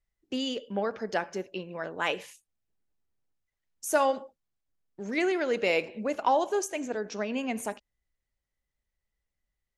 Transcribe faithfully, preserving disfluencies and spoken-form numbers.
be more productive in your life. So really, really big with all of those things that are draining and sucking